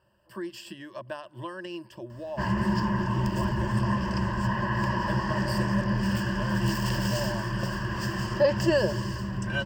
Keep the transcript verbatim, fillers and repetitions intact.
preach to you about learning to walk like a conqueror. Everybody say that. Learning to walk. Take two.